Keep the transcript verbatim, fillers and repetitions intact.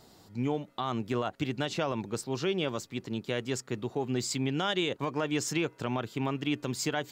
Днем Ангела. Перед началом богослужения воспитанники Одесской духовной семинарии во главе с ректором архимандритом Серафимом